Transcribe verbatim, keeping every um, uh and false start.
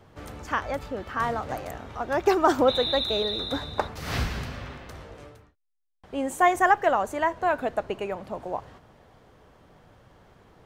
拆一條呔落嚟啊！我覺得今日好值得紀念啊！連細細粒嘅螺絲咧，都有佢特別嘅用途嘅喎。